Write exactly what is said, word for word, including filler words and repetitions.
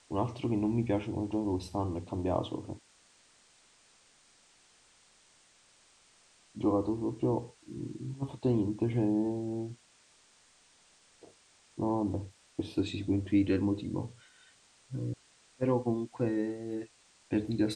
Un altro che non mi piace come gioco quest'anno è Cambiaso. Giocato proprio, non ha fatto niente, cioè, no, vabbè, questo si può intuire il motivo. Eh, però comunque per dire